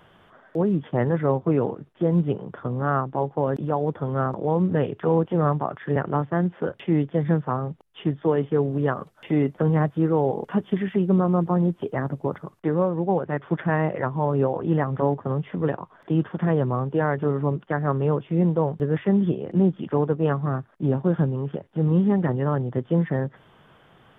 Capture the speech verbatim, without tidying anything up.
我以前的时候会有肩颈疼啊，包括腰疼啊，我每周基本上保持两到三次去健身房去做一些无氧，去增加肌肉。它其实是一个慢慢帮你解压的过程。比如说如果我在出差，然后有一两周可能去不了，第一出差也忙，第二就是说加上没有去运动，这个身体那几周的变化也会很明显，就明显感觉到你的精神